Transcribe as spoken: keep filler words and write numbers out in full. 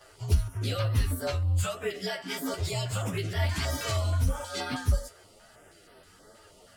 Yo, it's up, drop it like this, oh yeah, drop it like this, oh.